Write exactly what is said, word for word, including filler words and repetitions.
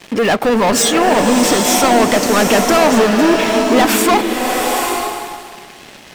de la Convention en mille sept cent quatre-vingt-quatorze dit la force